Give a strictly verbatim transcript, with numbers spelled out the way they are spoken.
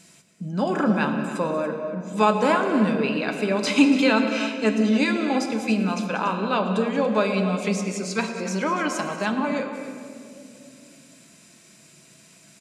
normen för vad den nu är. För jag tänker att ett gym måste ju finnas för alla, och du jobbar ju inom Friskis- och Svettis-rörelsen, och den har ju